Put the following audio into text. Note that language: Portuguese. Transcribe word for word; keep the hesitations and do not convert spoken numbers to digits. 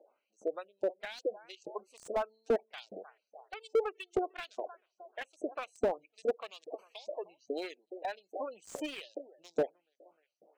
Você vai no mercado, deixa o funcionário no mercado. Então ninguém vai ter dinheiro para não. Essa situação de crise econômica, falta de dinheiro, ela influencia no mercado.